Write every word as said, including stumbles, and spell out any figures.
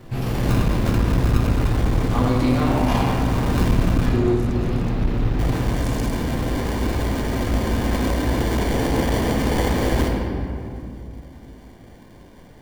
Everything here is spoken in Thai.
เอาจริงๆก็คือ